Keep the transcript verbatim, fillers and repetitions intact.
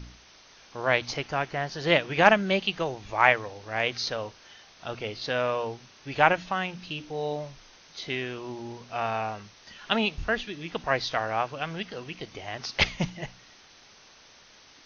Right, TikTok dances. Yeah, we gotta make it go viral, right? So, okay, so we gotta find people to. Um, I mean, first we, we could probably start off. I mean, we could we could dance.